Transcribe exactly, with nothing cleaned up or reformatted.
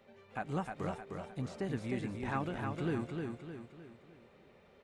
At Loughborough, instead of using powder and glue,